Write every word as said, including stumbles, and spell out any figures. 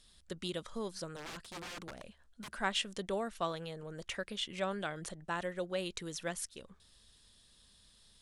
the beat of hooves on the rocky roadway, the crash of the door falling in when the Turkish gendarmes had battered away to his rescue.